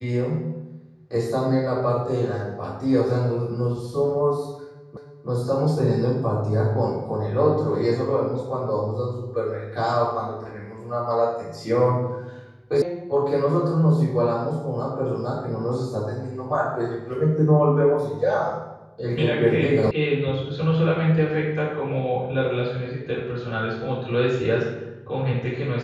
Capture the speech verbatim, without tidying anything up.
es también la parte de la empatía, o sea, no, no somos, no estamos teniendo empatía con, con el otro, y eso lo vemos cuando vamos a un supermercado, cuando tenemos una mala atención, pues, porque nosotros nos igualamos con una persona que no nos está atendiendo mal, pues simplemente no volvemos y ya, el que Mira pierde que gana. eh, no, eso no solamente afecta como las relaciones interpersonales, como tú lo decías, con gente que no